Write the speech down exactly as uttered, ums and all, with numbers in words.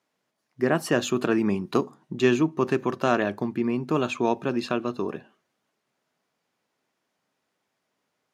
Grazie al suo tradimento, Gesù poté portare a compimento la sua opera di Salvatore.